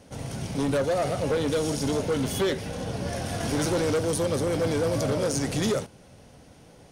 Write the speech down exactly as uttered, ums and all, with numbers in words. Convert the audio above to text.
Nindaba angani ndawo ziri ko ni fake. Ziri ko ni ndabo sona sona ni ndabo tana zikiria.